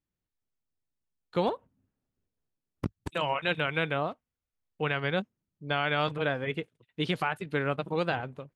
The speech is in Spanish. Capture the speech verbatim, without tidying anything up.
¿Cómo? No, no, no, no, no. Una menos. No, no, dura. Dije, dije fácil, pero no tampoco tanto.